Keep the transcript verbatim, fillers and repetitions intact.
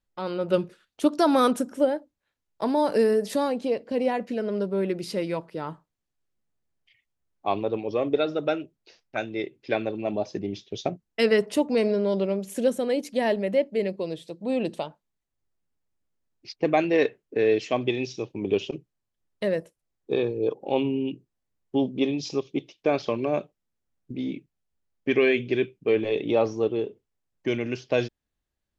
Anladım. Çok da mantıklı. Ama e, şu anki kariyer planımda böyle bir şey yok ya. Anladım. O zaman biraz da ben kendi planlarımdan bahsedeyim istiyorsan. Evet, çok memnun olurum. Sıra sana hiç gelmedi. Hep beni konuştuk. Buyur lütfen. İşte ben de e, şu an birinci sınıfım biliyorsun. Evet. E, on, bu birinci sınıf bittikten sonra bir büroya girip böyle yazları gönüllü staj